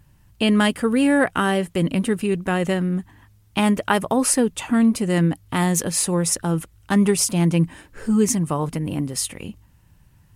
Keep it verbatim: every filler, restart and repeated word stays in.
In my career, I've been interviewed by them, and I've also turned to them as a source of understanding who is involved in the industry.